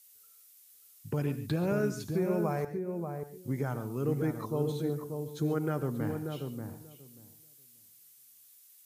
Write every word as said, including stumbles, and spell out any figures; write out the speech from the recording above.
But it does feel like we got a little bit closer to another match.